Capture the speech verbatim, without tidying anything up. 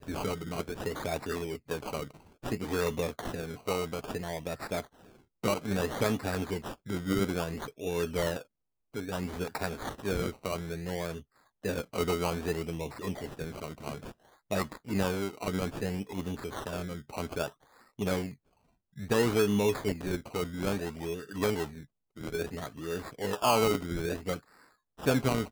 to sub them out to six sides early with the uh, superhero books and horror books and all of that stuff. But, you know, sometimes it's the good ones or the, the ones that kind of steer from the norm that are the ones that are the most interesting sometimes. Like, you know, I mentioned Agents of Sam and Punchette. You know, those are mostly good for younger viewers, younger viewers, not viewers, or all those viewers, but sometimes